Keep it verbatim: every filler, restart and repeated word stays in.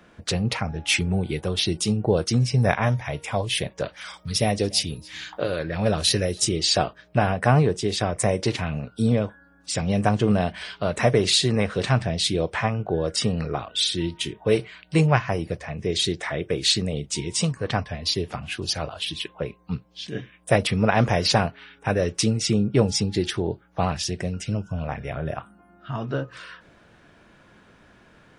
整场的曲目也都是经过精心的安排挑选的。我们现在就请呃两位老师来介绍。那刚刚有介绍在这场音乐响宴当中呢，呃，台北室内合唱团是由潘国庆老师指挥，另外还有一个团队是台北室内节庆合唱团，是房树孝老师指挥。嗯，是在曲目的安排上，他的精心用心之处，房老师跟听众朋友来聊一聊。好的。